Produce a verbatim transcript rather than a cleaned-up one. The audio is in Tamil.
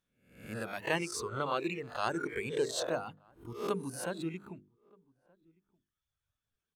இந்த மெக்கானிக் சொன்ன மாதிரி என் காருக்கு பெயிண்ட் அடிச்சுட்டா புத்தம் புதுசா ஜொலிக்கும்.